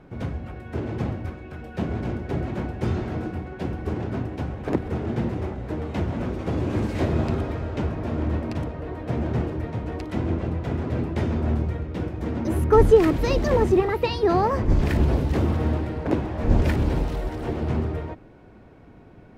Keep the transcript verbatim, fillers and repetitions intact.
少し暑いかもしれませんよ。